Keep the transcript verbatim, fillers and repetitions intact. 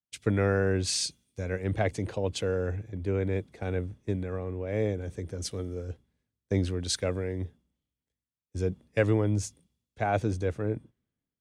entrepreneurs that are impacting culture and doing it kind of in their own way. And I think that's one of the things we're discovering is that everyone's path is different.